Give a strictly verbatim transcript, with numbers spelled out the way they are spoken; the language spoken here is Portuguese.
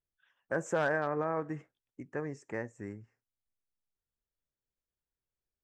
Essa é a Laude. Então esquece.